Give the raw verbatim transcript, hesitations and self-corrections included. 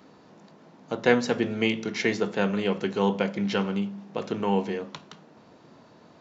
Attempts have been made to trace the family of the girl back in Germany but to no avail